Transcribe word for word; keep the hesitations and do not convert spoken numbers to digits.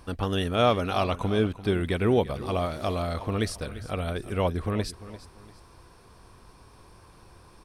när pandemin var över, när alla kom ut ur garderoben, alla, alla journalister, alla radiojournalister.